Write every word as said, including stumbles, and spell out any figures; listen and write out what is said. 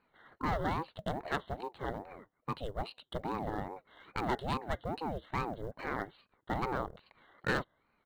I wished in passing and telling her that he wished to be alone, and that he had written to his friends in Paris for the nonce,